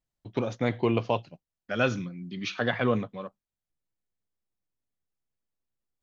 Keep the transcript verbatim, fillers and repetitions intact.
دكتور اسنان كل فتره، ده لازما، دي مش حاجه حلوه انك ما رحت.